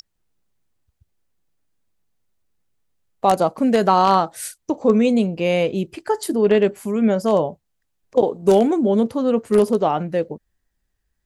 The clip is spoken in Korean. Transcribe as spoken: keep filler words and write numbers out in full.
맞아. 근데 나 또 고민인 게 이 피카츄 노래를 부르면서 또 너무 모노톤으로 불러서도 안 되고